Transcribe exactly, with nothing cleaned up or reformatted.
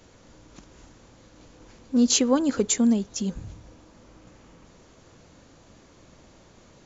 ничего не хочу найти